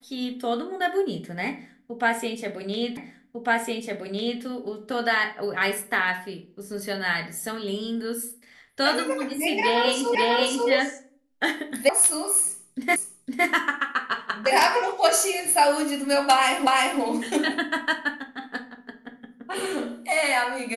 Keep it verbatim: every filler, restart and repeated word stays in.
que todo mundo é bonito, né? O paciente é bonito, o paciente é bonito, o, toda a, a staff, os funcionários são lindos, todo mundo se Vem gravar no beija, SUS, grava no SUS. beija. Vem no SUS. Grava no postinho de saúde do meu bairro. bairro. É, amiga.